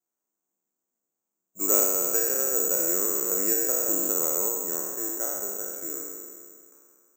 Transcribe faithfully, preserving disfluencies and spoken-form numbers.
Durante el año había conservado